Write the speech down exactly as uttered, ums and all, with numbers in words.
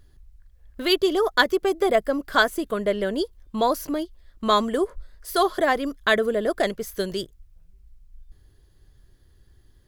వీటిలో అతిపెద్ద రకం ఖాసీ కొండల్లోని మౌస్మై, మామ్లూహ్, సోహ్రారిమ్ అడవులలో కనిపిస్తుంది.